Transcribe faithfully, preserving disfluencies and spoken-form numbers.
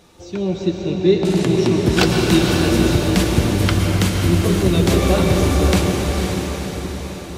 Si on s'est trompé, on change de une fois qu'on a fait ça,